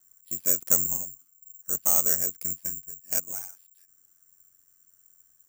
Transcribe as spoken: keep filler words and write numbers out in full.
She says come home. Her father has consented, at last.